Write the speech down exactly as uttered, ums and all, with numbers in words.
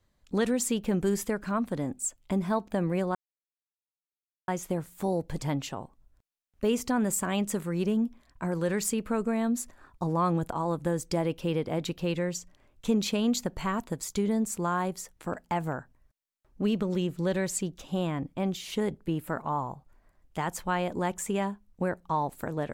Literacy can boost their confidence and help them realize their full potential. Based on the science of reading, our literacy programs, along with all of those dedicated educators, can change the path of students' lives forever. We believe literacy can and should be for all. That's why at Lexia, we're all for literacy.